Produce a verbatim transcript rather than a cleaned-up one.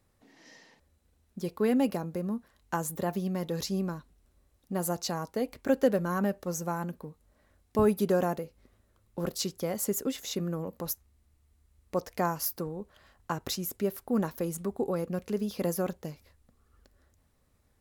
Děkujeme Gambimu a zdravíme do Říma. Na začátek pro tebe máme pozvánku. Pojď do rady. Určitě jsi už všimnul podcastů a příspěvku na Facebooku o jednotlivých rezortech.